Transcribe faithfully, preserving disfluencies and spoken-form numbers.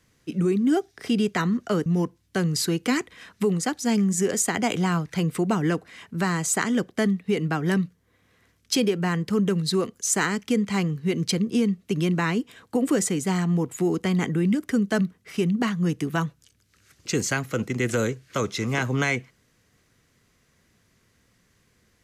bị đuối nước khi đi tắm ở một tầng suối cát, vùng giáp ranh giữa xã Đại Lào, thành phố Bảo Lộc và xã Lộc Tân, huyện Bảo Lâm. Trên địa bàn thôn Đồng Ruộng, xã Kiên Thành, huyện Trấn Yên, tỉnh Yên Bái cũng vừa xảy ra một vụ tai nạn đuối nước thương tâm khiến ba người tử vong. Chuyển sang phần tin thế giới, tàu chiến Nga hôm nay